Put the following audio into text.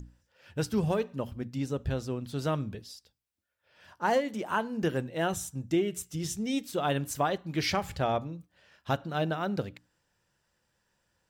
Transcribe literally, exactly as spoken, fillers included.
dass du heute noch mit dieser Person zusammen bist. All die anderen ersten Dates, die es nie zu einem zweiten geschafft haben, hatten eine andere.